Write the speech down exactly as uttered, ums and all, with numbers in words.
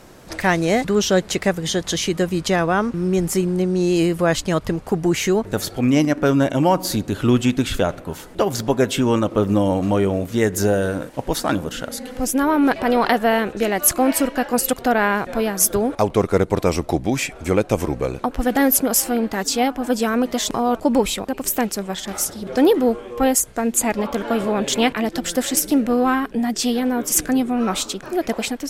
spotkanie. Dużo ciekawych rzeczy się dowiedziałam, między innymi właśnie o tym Kubusiu. Te wspomnienia pełne emocji tych ludzi, tych świadków. To wzbogaciło na pewno moją wiedzę o Powstaniu Warszawskim. Poznałam panią Ewę Bielecką, córkę konstruktora pojazdu. Autorka reportażu Kubuś, Wioletta Wróbel. Opowiadając mi o swoim tacie, powiedziała mi też o Kubusiu, o powstańców warszawskich. To nie był pojazd pancerny tylko i wyłącznie, ale to przede wszystkim była nadzieja na odzyskanie wolności. Dlatego się na to